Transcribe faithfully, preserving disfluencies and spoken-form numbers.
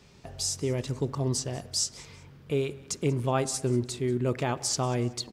theoretical concepts, it invites them to look outside